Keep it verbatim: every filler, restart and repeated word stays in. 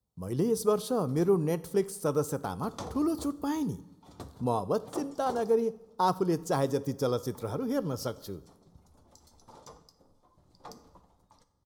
मैले यस वर्ष मेरो नेटफ्लिक्स सदस्यतामा ठुलो छुट पाएँ नि। म अब चिन्ता नगरी आफूले चाहे जति चलचित्रहरू हेर्न सक्छु।